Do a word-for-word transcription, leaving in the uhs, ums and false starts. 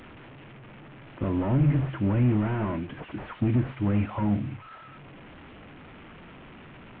The longest way round is the sweetest way home.